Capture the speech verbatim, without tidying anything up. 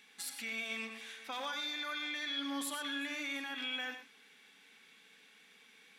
مسكين فويل للمصلين الذين